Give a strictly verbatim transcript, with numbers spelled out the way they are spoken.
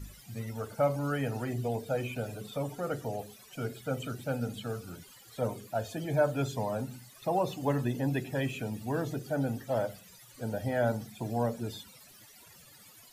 the recovery and rehabilitation that's so critical to extensor tendon surgery. So I see you have this on. Tell us what are the indications. Where is the tendon cut in the hand to warrant this